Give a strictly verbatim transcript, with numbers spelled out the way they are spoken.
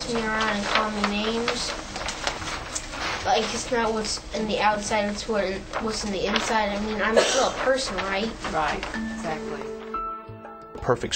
me around and call me names. Like, it's not what's in the outside, it's what in, what's in the inside. I mean, I'm still a person, right? Right, exactly. Perfect